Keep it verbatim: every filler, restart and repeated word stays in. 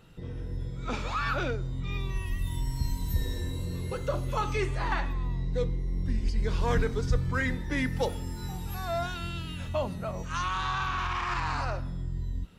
What the fuck is that? The beating heart of a supreme people. Oh no. Ah!